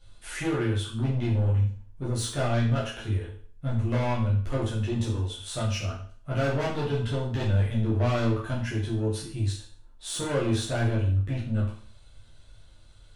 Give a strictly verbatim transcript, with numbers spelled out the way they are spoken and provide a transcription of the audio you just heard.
Furious windy morning, with a sky much cleared, and long and potent intervals of sunshine, and I wandered until dinner in the wild country towards the east, sorely staggered and beaten up